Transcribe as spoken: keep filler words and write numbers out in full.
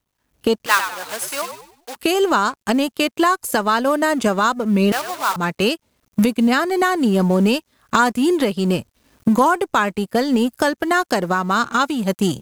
કેટલાક રહસ્યો ઉકેલવા અને કેટલાક સવાલોના જવાબ મેળવવા માટે વિજ્ઞાનના નિયમોને આધીન રહીને ગૉડ પાર્ટિકલની કલ્પના કરવામાં આવી હતી.